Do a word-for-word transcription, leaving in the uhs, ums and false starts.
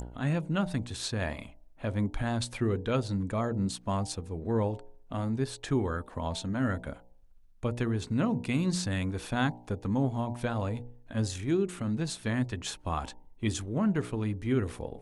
I have nothing to say, having passed through a dozen garden spots of the world on this tour across America. But there is no gainsaying the fact that the Mohawk Valley, as viewed from this vantage spot, is wonderfully beautiful.